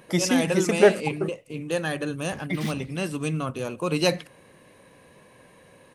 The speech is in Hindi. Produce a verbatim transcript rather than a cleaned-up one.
इंडियन किसी आइडल किसी में प्लेटफॉर्म इंडियन आइडल में अन्नू मलिक ने जुबिन नौटियाल को रिजेक्ट